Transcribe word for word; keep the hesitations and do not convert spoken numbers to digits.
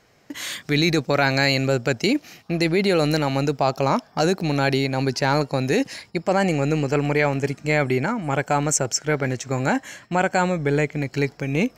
வெளியிட போகிறாங்க என்பதை பற்றி இந்த வீடியோவில் வந்து நம்ம வந்து பார்க்கலாம். அதுக்கு முன்னாடி நம்ம சேனலுக்கு வந்து இப்போ தான் நீங்கள் வந்து முதல் முறையாக வந்திருக்கீங்க அப்படின்னா மறக்காமல் சப்ஸ்கிரைப் பண்ணி வச்சுக்கோங்க. மறக்காமல் பெல் ஐக்கனை கிளிக் பண்ணி